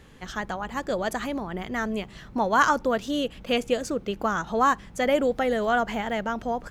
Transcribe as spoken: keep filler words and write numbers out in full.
นะคะแต่ว่าถ้าเกิดว่าจะให้หมอแนะนำเนี่ยหมอว่าเอาตัวที่เทสเยอะสุดดีกว่าเพราะว่าจะได้รู้ไปเลยว่าเราแพ้อะไรบ้างเพราะว่า